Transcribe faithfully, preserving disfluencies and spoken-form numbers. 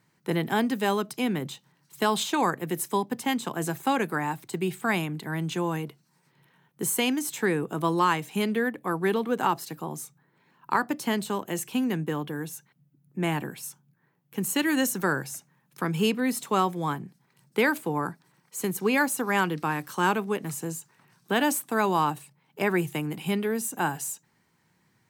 that an undeveloped image fell short of its full potential as a photograph to be framed or enjoyed. The same is true of a life hindered or riddled with obstacles. Our potential as kingdom builders matters. Consider this verse from Hebrews twelve one. Therefore, since we are surrounded by a cloud of witnesses, let us throw off everything that hinders us